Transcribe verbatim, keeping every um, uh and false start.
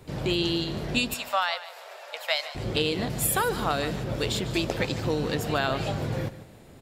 the Beauty Vibe event in Soho, which should be pretty cool as well.